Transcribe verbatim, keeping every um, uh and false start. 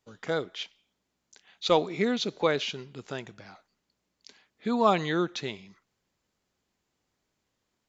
or coach. So here's a question to think about. Who on your team